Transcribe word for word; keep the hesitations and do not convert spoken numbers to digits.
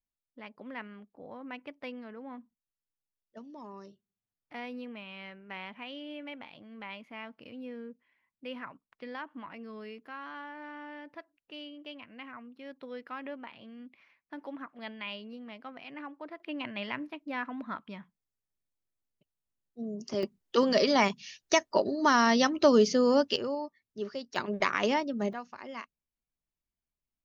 Là cũng làm của marketing rồi, đúng hông? Đúng rồi. Ê, nhưng mà bà thấy mấy bạn bà sao? Kiểu như đi học trên lớp mọi người có thích cái cái ngành đó hông? Chứ tôi có đứa bạn nó cũng học ngành này nhưng mà có vẻ nó hông có thích cái ngành này lắm, chắc do hông hợp nhỉ? Ừ, thì tôi nghĩ là chắc cũng mà giống tôi hồi xưa á, kiểu nhiều khi chọn đại á nhưng mà đâu phải là